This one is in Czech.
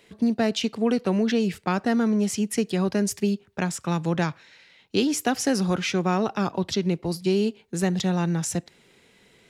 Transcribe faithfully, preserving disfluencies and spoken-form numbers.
péči kvůli tomu, že jí v pátém měsíci těhotenství praskla voda. Její stav se zhoršoval a o tři dny později zemřela na septicemii.